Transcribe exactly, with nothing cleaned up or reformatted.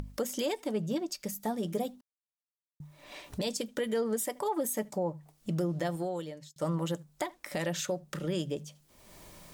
После этого девочка стала играть. Мячик прыгал высоко-высоко и был доволен, что он может так хорошо прыгать.